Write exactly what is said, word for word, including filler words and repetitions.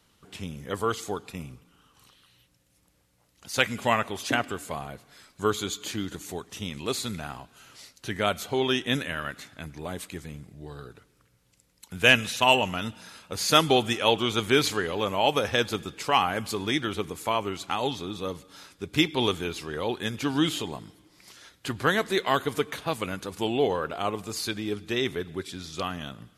Verse fourteen. Second Chronicles chapter five, verses two to fourteen. Listen now to God's holy, inerrant, and life-giving word. Then Solomon assembled the elders of Israel and all the heads of the tribes, the leaders of the fathers' houses of the people of Israel in Jerusalem, to bring up the ark of the covenant of the Lord out of the city of David, which is Zion.